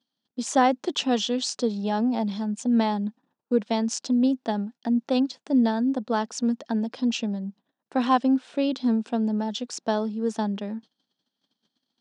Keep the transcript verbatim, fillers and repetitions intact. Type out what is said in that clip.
Beside the treasure stood a young and handsome man, who advanced to meet them, and thanked the nun, the blacksmith, and the countryman for having freed him from the magic spell he was under.